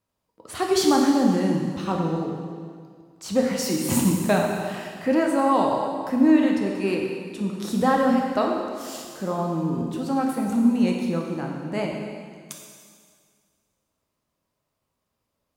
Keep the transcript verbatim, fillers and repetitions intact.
사귀시만 하면은 바로 집에 갈 수 있으니까. 그래서 금요일을 되게 좀 기다려 했던 그런 초등학생 선미의 기억이 나는데